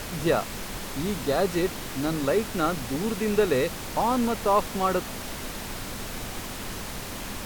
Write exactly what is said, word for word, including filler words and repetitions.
ಸಾಧ್ಯ. ಈ ಗ್ಯಾಜೆಟ್ ನನ್ ಲೈಟ್ನ ದೂರ್ದಿಂದಲೇ ಆನ್ ಮತ್ ಆಫ್ ಮಾಡತ್.